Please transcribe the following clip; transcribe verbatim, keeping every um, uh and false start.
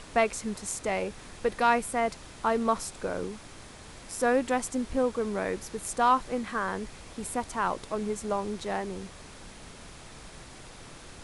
begs him to stay, but Guy said, "I must go." So, dressed in pilgrim robes, with staff in hand, he set out on his long journey.